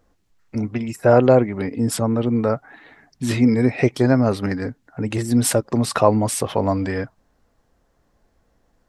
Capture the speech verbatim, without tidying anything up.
Bilgisayarlar gibi insanların da zihinleri hacklenemez miydi? Hani gizlimiz saklımız kalmazsa falan diye.